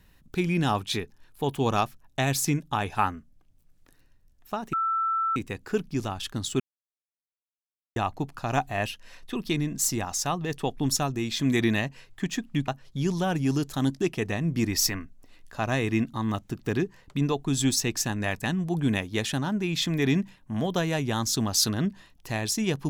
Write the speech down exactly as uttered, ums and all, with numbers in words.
Pelin Avcı, fotoğraf Ersin Ayhan. Fatih kırk yılı aşkın süre Yakup Karaer, Türkiye'nin siyasal ve toplumsal değişimlerine küçüklükte yıllar yılı tanıklık eden bir isim. Karaer'in anlattıkları bin dokuz yüz seksenlerden bugüne yaşanan değişimlerin modaya yansımasının terzi yapımı